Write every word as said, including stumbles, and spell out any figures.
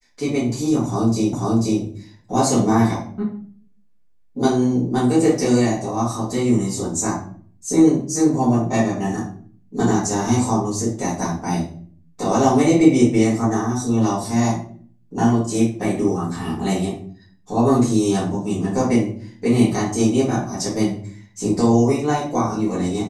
ที่เป็นที่ของเขาจริงของเขาจริงเพราะว่าส่วนมากครับมันมันก็จะเจอแหละแต่ว่าเขาจะอยู่ในสวนสัตว์ซึ่งซึ่งพอมันไปแบบนั้นอ่ะมันอาจจะให้ความรู้สึกแตกต่างไปแต่ว่าเราไม่ได้ไปเบียดเบียนเขานะคือเราแค่นั่งรถจี๊ปไปดูห่างๆอะไรเงี้ยเพราะว่าบางทีอย่างผมเห็นมันก็เป็นเป็นเหตุการณ์จริงที่แบบอาจจะเป็นสิงโตวิ่งไล่กวางอยู่อะไรเงี้ย